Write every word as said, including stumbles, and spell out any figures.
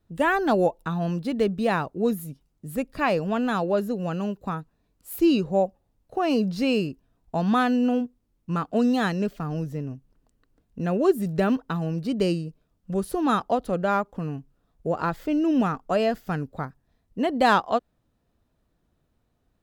Ghana wɔ ahomgyeda bi a wozi zikae wɔn a wɔze wɔn nkwa sii hɔ kɔn gye ɔman no ma onya ne fahodzi no. Na wozi dam ahomgyeda yi bosom a ɔtɔdo akron wɔ afe no mu a ɔyɛ fan kwa ne da a